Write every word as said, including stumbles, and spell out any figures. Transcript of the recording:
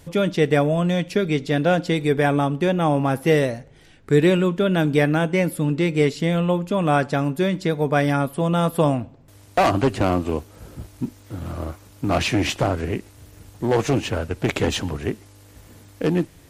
John Che de Wone Chogi Janda Che Gebalam de Naomase. Pere Luto Nam Gana Den Sung de Geshin Lobjon La Jang Zun Che Gobayan Sona Song. Ah, the Chanzo Nashun Stari, Lobjon Cha, the Picashimuri. And it